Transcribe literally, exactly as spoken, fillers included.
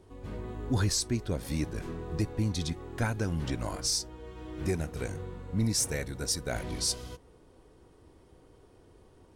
O respeito à vida depende de cada um de nós. Denatran, Ministério das Cidades.